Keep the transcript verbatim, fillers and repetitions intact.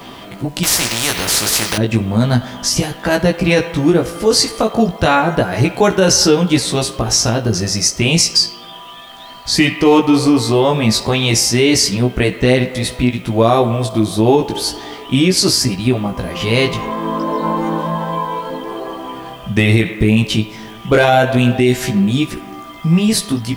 O que seria da sociedade humana se a cada criatura fosse facultada a recordação de suas passadas existências? Se todos os homens conhecessem o pretérito espiritual uns dos outros, isso seria uma tragédia. De repente, brado indefinível, misto de